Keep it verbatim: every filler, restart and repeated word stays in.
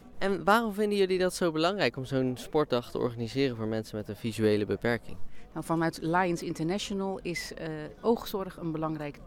En waarom vinden jullie dat zo belangrijk om zo'n sportdag te organiseren voor mensen met een visuele beperking? Nou, vanuit Lions International is uh, oogzorg een belangrijk